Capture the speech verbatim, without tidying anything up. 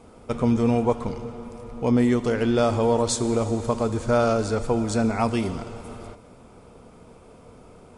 لكم ذنوبكم ومن يطع الله ورسوله فقد فاز فوزا عظيما.